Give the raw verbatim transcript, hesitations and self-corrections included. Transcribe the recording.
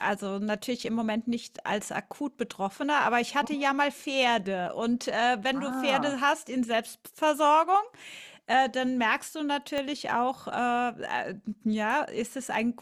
also natürlich im Moment nicht als akut Betroffener, aber ich hatte ja mal Pferde. Und äh, wenn du ah. Pferde hast in Selbstversorgung, äh, dann merkst du natürlich auch, äh, äh, ja, ist es ein